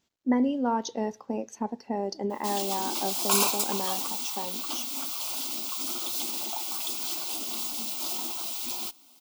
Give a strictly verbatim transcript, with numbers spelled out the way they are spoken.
Many large earthquakes have occurred in the area of the Middle America Trench.